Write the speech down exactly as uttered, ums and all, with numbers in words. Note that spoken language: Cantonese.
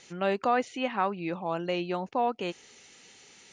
人類該思考如何利用科技